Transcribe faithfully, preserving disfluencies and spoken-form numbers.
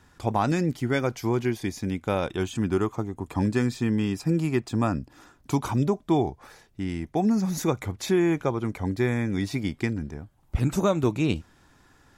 더 많은 기회가 주어질 수 있으니까 열심히 노력하겠고 경쟁심이 생기겠지만 두 감독도 이 뽑는 선수가 겹칠까 봐 좀 경쟁 의식이 있겠는데요. 벤투 감독이